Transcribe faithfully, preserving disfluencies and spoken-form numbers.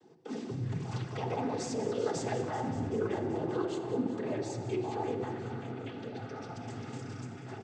En la selva, durant dos punt tres i frena.